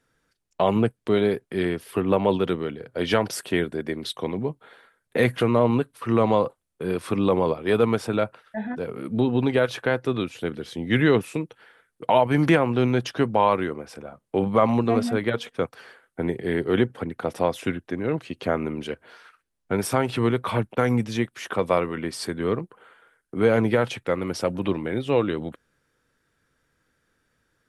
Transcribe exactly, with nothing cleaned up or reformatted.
Anlık böyle e, fırlamaları böyle. e, Jump scare dediğimiz konu bu. Ekrana anlık fırlama e, fırlamalar. Ya da mesela Aha. e, bu bunu gerçek hayatta da düşünebilirsin. Yürüyorsun. Abim bir anda önüne çıkıyor, bağırıyor mesela. O ben burada Hı mesela hı. gerçekten hani e, öyle bir panik hata sürükleniyorum ki kendimce. Hani sanki böyle kalpten gidecekmiş kadar böyle hissediyorum. Ve hani gerçekten de mesela bu durum beni zorluyor. Bu